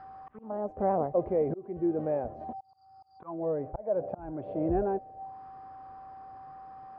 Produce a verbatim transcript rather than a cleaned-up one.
Three miles per hour. Okay, who can do the math? Don't worry, I got a time machine and I...